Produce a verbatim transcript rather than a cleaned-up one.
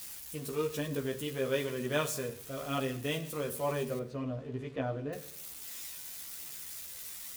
introducendo obiettivi e regole diverse per aree dentro e fuori dalla zona edificabile.